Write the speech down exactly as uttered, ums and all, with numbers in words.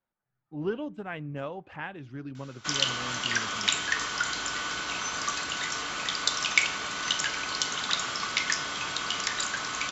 little did I know Pat is really one of the people that